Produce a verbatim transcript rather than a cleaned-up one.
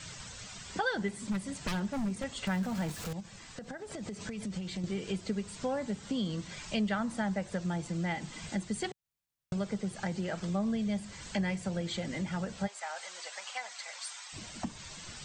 Hello, this is Missus Brown from Research Triangle High School. The purpose of this presentation is to explore the theme in John Steinbeck's Of Mice and Men, and specifically look at this idea of loneliness and isolation and how it plays out in the different characters.